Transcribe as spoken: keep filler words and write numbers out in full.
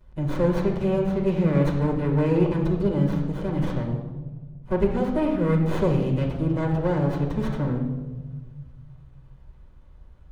and so Sir Kay and Sir Gaheris rode their way unto Dinas the Seneschal. For because they heard say that he loved well Sir Tristram,